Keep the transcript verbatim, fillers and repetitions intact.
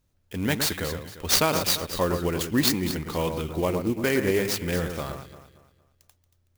In Mexico, posadas are part of what has recently been called the Guadalupe Reyes Marathon.